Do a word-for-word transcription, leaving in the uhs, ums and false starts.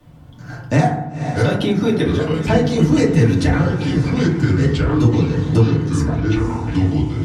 え最近増えてるじゃん。最近増えてるじゃん。最近増えてるじゃん。どこでどこでですか。どこで